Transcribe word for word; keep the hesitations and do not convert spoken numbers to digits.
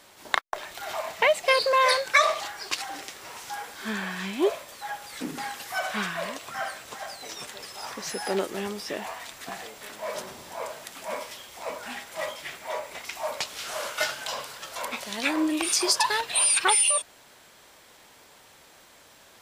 Hej Skatman. Hej. Hej. Jeg sætter dig ned med ham og ser. Der er der en lille tidsstrand. Hej.